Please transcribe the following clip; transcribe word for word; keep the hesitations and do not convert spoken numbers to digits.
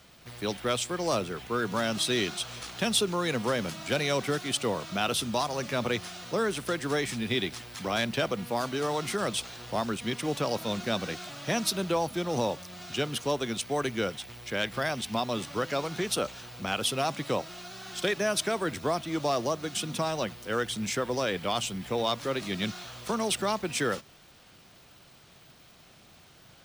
Fieldcrest Fertilizer, Prairie Brand Seeds, Tenson Marine of Raymond, Jenny O Turkey Store, Madison Bottling Company, Larry's Refrigeration and Heating, Brian Tebben, Farm Bureau Insurance, Farmers Mutual Telephone Company, Hanson and Dahl Funeral Home, Jim's Clothing and Sporting Goods, Chad Kranz, Mama's Brick Oven Pizza, Madison Optical. State dance coverage brought to you by Ludwigson Tiling, Erickson Chevrolet, Dawson Co-op Credit Union, Fernald's Crop Insurance.